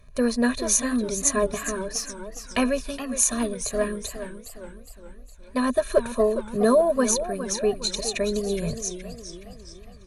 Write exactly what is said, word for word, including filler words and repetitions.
There was not a sound inside the house. Everything was silent around her. Neither footfall nor whisperings reached her straining ears.